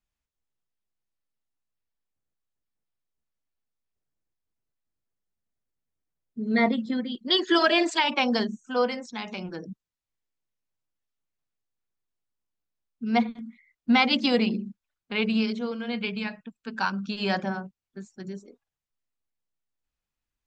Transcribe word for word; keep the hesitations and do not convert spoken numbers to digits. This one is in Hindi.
मैरी क्यूरी नहीं, फ्लोरेंस नाइटेंगल, फ्लोरेंस नाइटेंगल। मै, मैरी क्यूरी, रेडिए जो उन्होंने रेडियो एक्टिव पे काम किया था, इस वजह से।